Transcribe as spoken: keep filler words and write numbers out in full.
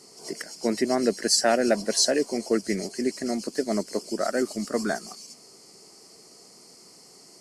continuando a pressare l'avversario con colpi inutili che non potevano procurare alcun problema.